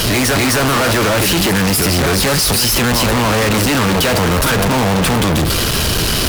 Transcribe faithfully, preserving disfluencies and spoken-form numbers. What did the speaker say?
L'examen radiographique et l'anesthésie locale sont systématiquement réalisés dans le cadre d'un traitement en tour d'eau.